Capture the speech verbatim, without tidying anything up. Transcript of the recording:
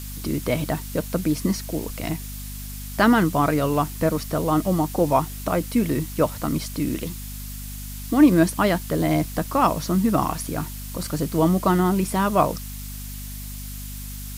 täytyy tehdä, jotta bisnes kulkee. Tämän varjolla perustellaan oma kova tai tyly johtamistyyli. Moni myös ajattelee, että kaos on hyvä asia, koska se tuo mukanaan lisää valtaa.